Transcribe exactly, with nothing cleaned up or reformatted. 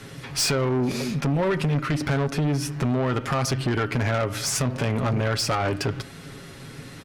So the more we can increase penalties, the more the prosecutor can have something on their side to